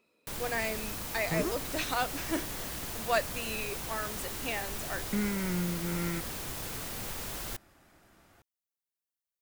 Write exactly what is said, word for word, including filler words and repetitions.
when I'm, I, I looked up what the arms and hands are. Mm.